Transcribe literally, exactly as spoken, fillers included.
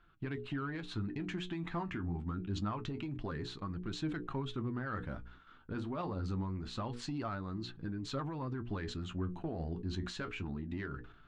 Yet a curious and interesting counter-movement is now taking place on the Pacific coast of America, as well as among the South Sea Islands and in several other places where coal is exceptionally dear.